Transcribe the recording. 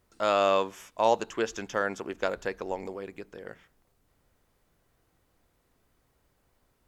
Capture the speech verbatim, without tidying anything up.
of all the twists and turns that we've got to take along the way to get there.